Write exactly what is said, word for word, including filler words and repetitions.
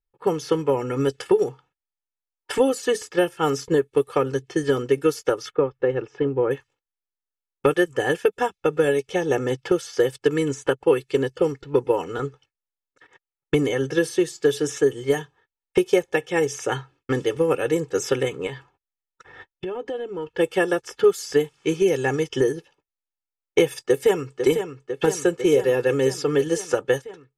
kom som barn nummer två. Två systrar fanns nu på Karl tionde Gustavsgata i Helsingborg. Var det därför pappa började kalla mig Tusse efter minsta pojken i Tomtebobarnen? Min äldre syster Cecilia fick heta Kajsa, men det varade inte så länge. Jag däremot har kallats Tusse i hela mitt liv. Efter femtio presenterade jag mig som Elisabeth